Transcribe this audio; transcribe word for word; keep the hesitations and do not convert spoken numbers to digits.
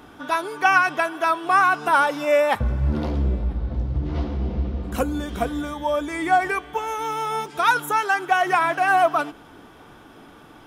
गंगा गंगा माता ये கல்லு கல்லு ஒலி எழுப்பு கால் சலங்கையாட வந்து